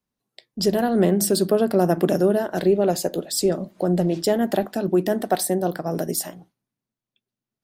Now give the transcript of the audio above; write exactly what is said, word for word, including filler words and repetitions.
Generalment se suposa que la depuradora arriba a la saturació quan de mitjana tracta el vuitanta per cent del cabal de disseny.